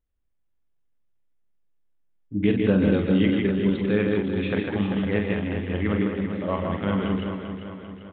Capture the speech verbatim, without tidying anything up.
جدا، ده بيكتب بوستات وبيشاركهم في حاجات يعني غريبه جدا بصراحه، انا كمان بشوفها.